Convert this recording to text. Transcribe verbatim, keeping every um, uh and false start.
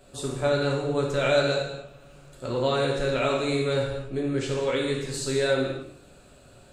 سبحانه وتعالى الغاية العظيمة من مشروعية الصيام